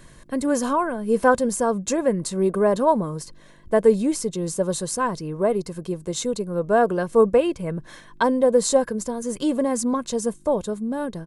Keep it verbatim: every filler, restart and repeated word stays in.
and to his horror he felt himself driven to regret almost that the usages of a society ready to forgive the shooting of a burglar forbade him, under the circumstances, even as much as a thought of murder.